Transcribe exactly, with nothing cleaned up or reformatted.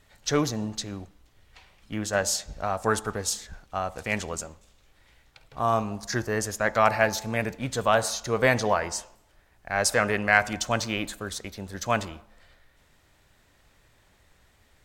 chosen to use us uh, for his purpose of evangelism. Um, the truth is, is that God has commanded each of us to evangelize, as found in Matthew twenty-eight, verse eighteen through twenty.